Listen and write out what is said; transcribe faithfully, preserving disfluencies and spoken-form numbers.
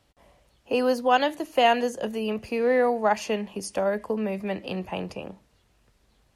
He was one of the founders of the Imperial Russian historical movement in painting.